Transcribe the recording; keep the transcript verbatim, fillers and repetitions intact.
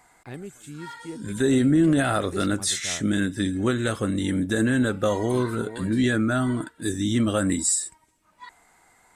Daymi iɛerḍen ad skecmen deg wallaɣ n yimdanen abaɣur n uyaman d yimɣan-is.